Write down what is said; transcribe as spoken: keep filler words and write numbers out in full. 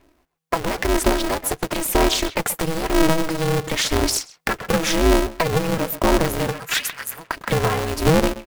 Однако наслаждаться потрясающим экстерьером долго ей не пришлось. Как пружину, одним рывком развернувшись на звук открываемой двери,